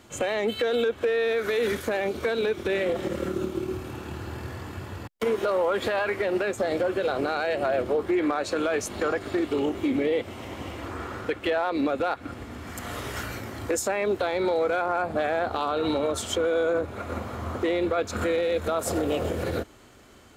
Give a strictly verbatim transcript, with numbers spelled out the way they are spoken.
Cycle ते वे cycle ते लाहौर शहर के अंदर साइकिल चलाना आए है, वो भी माशाल्लाह इस कड़कती धूप में, तो क्या मज़ा। इस टाइम टाइम हो रहा है ऑलमोस्ट तीन बज के दस मिनट।